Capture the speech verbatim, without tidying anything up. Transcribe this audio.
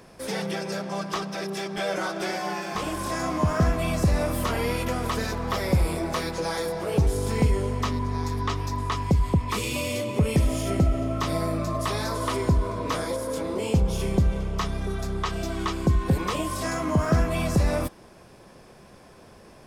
Я не буду дать тебе рады. If someone is afraid of the pain that life brings to you, he brings you and tells you nice to meet you. And if someone is afraid